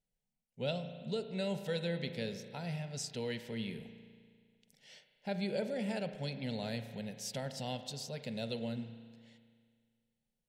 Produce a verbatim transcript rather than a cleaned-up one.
Well, look no further because I have a story for you. Have you ever had a point in your life when it starts off just like another one?